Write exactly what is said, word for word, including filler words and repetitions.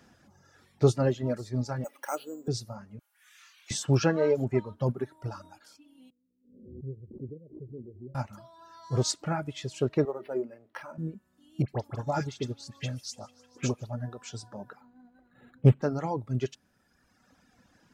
do znalezienia rozwiązania w każdym wyzwaniu i służenia Jemu w Jego dobrych planach. Wiara rozprawić się z wszelkiego rodzaju lękami i poprowadzić się do zwycięstwa przygotowanego przez Boga. Niech ten rok będzie